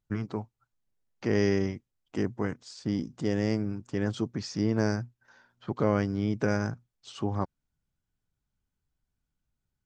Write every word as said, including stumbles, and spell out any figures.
bonito, que, que pues sí, tienen, tienen su piscina, su cabañita, sus